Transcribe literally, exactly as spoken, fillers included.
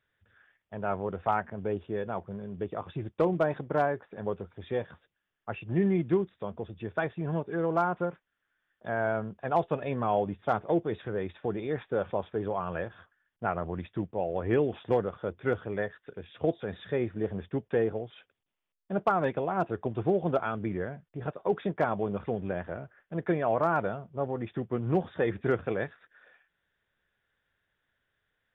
En daar worden vaak een beetje, nou, een, een beetje agressieve toon bij gebruikt. En wordt ook gezegd, als je het nu niet doet, dan kost het je vijftienhonderd euro later. Um, en als dan eenmaal die straat open is geweest voor de eerste glasvezelaanleg, nou, dan wordt die stoep al heel slordig uh, teruggelegd. Uh, schots en scheef liggende stoeptegels. En een paar weken later komt de volgende aanbieder. Die gaat ook zijn kabel in de grond leggen. En dan kun je al raden, dan worden die stoepen nog scheef teruggelegd.